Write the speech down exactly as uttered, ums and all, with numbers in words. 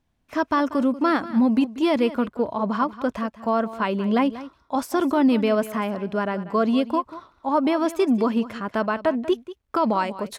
लेखापालको रूपमा, म वित्तीय रेकर्डको अभाव तथा कर फाइलिङलाई असर गर्ने व्यवसायहरूद्वारा गरिएको अव्यवस्थित बहीखाताबाट दिक्क भएको छु।